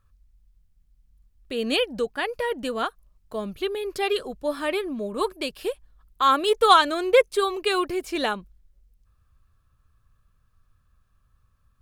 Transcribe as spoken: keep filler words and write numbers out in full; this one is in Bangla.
পেনের দোকানটার দেওয়া কম্প্লিমেন্টারি উপহারের মোড়ক দেখে আমি তো আনন্দে চমকে উঠেছিলাম।